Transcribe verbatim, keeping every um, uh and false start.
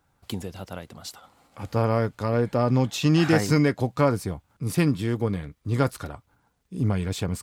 金税で働いてました。働かれた後にですね、はい、ここからですよ、にせんじゅうごねんにがつから今いらっしゃいます